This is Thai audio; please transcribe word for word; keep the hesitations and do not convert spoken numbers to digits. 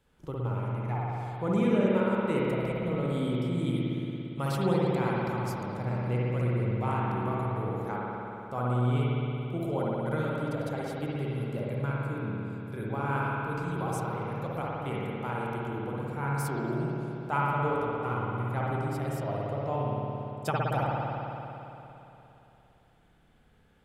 ต้นไม้นะครับวันนี้เลยมาอัปเดตกับเทคโนโลยีที่มาช่วยในการทำสวนขนาดเล็กบริเวณบ้านหรือว่าคอนโดครับตอนนี้ผู้คนเริ่มที่จะใช้ชีวิตในเมืองใหญ่กันมากขึ้นหรือว่าพื้นที่อยู่อาศัยก็ปรับเปลี่ยนกันไปไปอยู่บนอาคารสูงตามคอนโดต่างๆนะครับพื้นที่ใช้สอยก็ต้องจำกัด